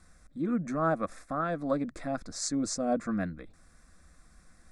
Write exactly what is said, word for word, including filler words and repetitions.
You'd drive a five-legged calf to suicide from envy.